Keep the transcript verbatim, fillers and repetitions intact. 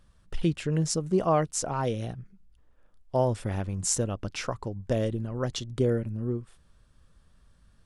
Patroness of the arts I am, all for having set up a truckle bed in a wretched garret in the roof.